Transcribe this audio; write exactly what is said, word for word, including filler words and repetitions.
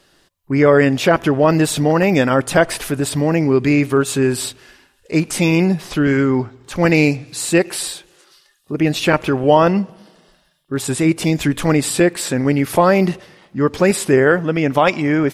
We are in chapter one this morning, and our text for this morning will be verses eighteen through twenty-six. Philippians chapter one, verses eighteen through twenty-six. And when you find your place there, let me invite you, if